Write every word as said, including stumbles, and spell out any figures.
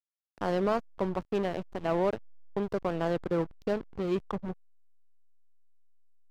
Además, compagina esta labor junto con la de producción de discos musicales.